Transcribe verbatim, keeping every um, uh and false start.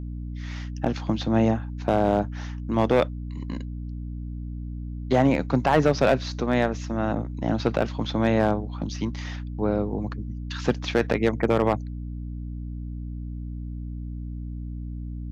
ألف وخمسمية. فالموضوع يعني كنت عايز اوصل ألف وستمية، بس ما يعني وصلت ألف وخمسمية وخمسين و- وما كملتش. خسرت شوية ايام كده ورا بعض.